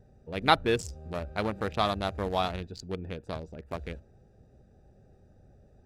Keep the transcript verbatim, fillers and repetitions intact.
Like, not this, but I went for a shot on that for a while and it just wouldn't hit, so I was like, fuck it.